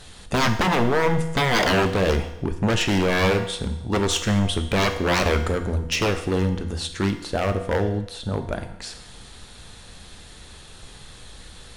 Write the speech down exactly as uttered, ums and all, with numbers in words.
There had been a warm thaw all day, with mushy yards and little streams of dark water gurgling cheerfully into the streets out of old snowbanks.